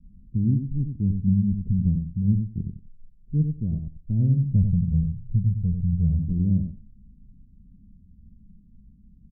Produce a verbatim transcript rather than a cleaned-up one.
Police were glistening with condensed moisture. Swift drops fell incessantly to the soaking ground below.